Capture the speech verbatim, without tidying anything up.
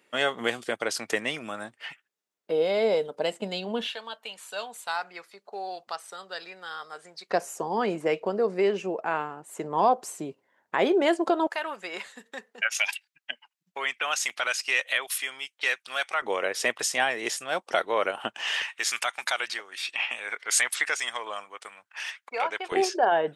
E ao mesmo tempo parece que não tem nenhuma, né? É, não parece que nenhuma chama atenção, sabe? Eu fico passando ali na nas indicações, e aí quando eu vejo a sinopse, aí mesmo que eu não quero ver. Exato. Ou então, assim, parece que é, é o filme que é, não é pra agora. É sempre assim, ah, esse não é o pra agora. Esse não tá com cara de hoje. Eu sempre fico assim, enrolando, botando pra Pior que é depois. verdade.